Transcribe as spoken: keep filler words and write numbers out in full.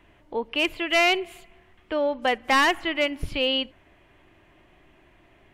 okay students, તો બધા students છે